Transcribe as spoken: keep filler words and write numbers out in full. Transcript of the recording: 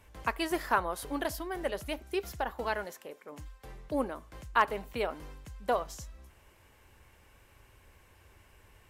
Aquí os dejamos un resumen de los diez tips para jugar un escape room. uno. Atención. dos.